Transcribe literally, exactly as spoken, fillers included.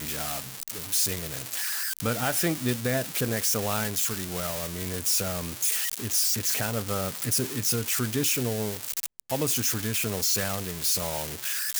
job of singing it. But I think that that connects the lines pretty well. I mean, it's um, it's it's kind of a it's a it's a traditional, almost a traditional sounding song,